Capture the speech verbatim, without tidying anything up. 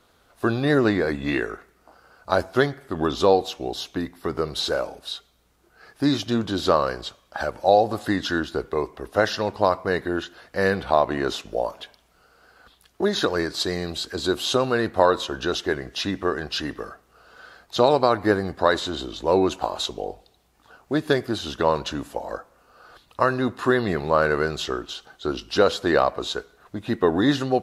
For nearly a year, I think the results will speak for themselves. These new designs have all the features that both professional clockmakers and hobbyists want. Recently, it seems as if so many parts are just getting cheaper and cheaper. It's all about getting prices as low as possible. We think this has gone too far. Our new premium line of inserts says just the opposite. We keep a reasonable